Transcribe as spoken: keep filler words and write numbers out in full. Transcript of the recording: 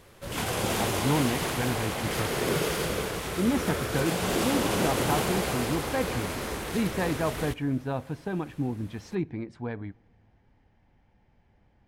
As your next renovation project. In this episode, we'll discover how to improve your bedroom. These days our bedrooms are for so much more than just sleeping, it's where we